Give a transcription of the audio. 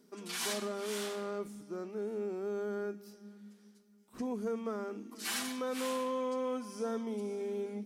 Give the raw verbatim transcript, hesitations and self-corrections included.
رفتنت کوه من منو زمین